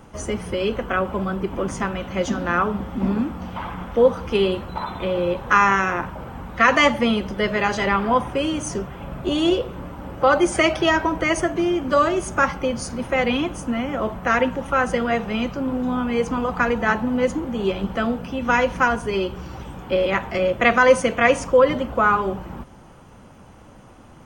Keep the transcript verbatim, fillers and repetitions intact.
ser feita para o Comando de Policiamento Regional um, porque é, a, cada evento deverá gerar um ofício e pode ser que aconteça de dois partidos diferentes, né, optarem por fazer um evento numa mesma localidade no mesmo dia. Então, o que vai fazer é, é, prevalecer para a escolha de qual